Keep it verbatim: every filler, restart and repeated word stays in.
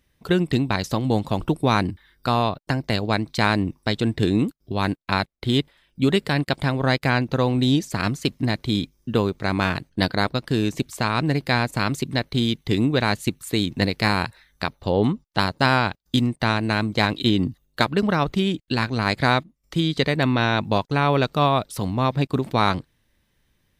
ครึ่งถึงบ่ายสองโมงของทุกวันก็ตั้งแต่วันจันทร์ไปจนถึงวันอาทิตย์อยู่ด้วยกันกับทางรายการตรงนี้สามสิบนาทีโดยประมาณนะครับก็คือ สิบสามนาฬิกาสามสิบนาทีถึงเวลา สิบสี่นาฬิกากับผมตาตาอินตานามยางอินกับเรื่องราวที่หลากหลายครับที่จะได้นำมาบอกเล่าแล้วก็ส่งมอบให้คุณผู้ฟัง